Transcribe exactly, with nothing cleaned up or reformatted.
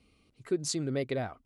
He couldn't seem to make it out.